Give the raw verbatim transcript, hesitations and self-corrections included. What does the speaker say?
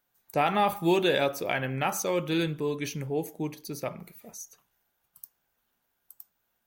Danach wurde er zu einem nassau-dillenburgischen Hofgut zusammengefasst.